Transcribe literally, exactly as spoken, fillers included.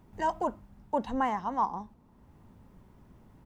แล้วอุดอุดทำไมอะคะหมอ